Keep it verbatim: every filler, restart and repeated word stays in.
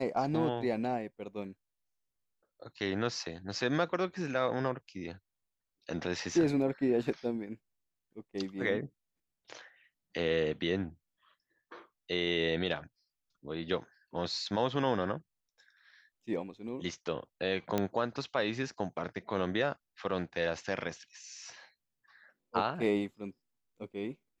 Ah, no, Como, Trianae, perdón. ok, no sé, no sé, me acuerdo que es la, una orquídea. Entonces Sí, es esa. una orquídea, yo también. Ok, bien. Ok, eh, bien. Eh, mira, voy yo. Vamos, vamos uno a uno, ¿no? Sí, vamos uno. Listo. Eh, ¿con cuántos países comparte Colombia fronteras terrestres? Ok, A, front... ok.